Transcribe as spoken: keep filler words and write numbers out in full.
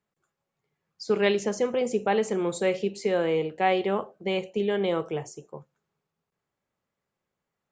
Su realización principal es el Museo Egipcio de El Cairo, de estilo neoclásico.